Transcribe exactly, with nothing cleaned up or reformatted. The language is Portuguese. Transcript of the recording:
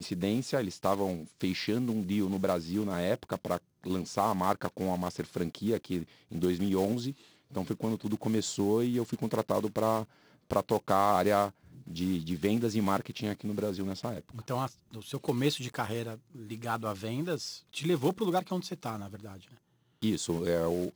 coincidência, eles estavam fechando um deal no Brasil na época para lançar a marca com a Master Franquia aqui em dois mil e onze. Então foi quando tudo começou e eu fui contratado para para tocar a área de, de vendas e marketing aqui no Brasil nessa época. Então a, o seu começo de carreira ligado a vendas te levou para o lugar que é onde você está, na verdade, né? Isso, é, o,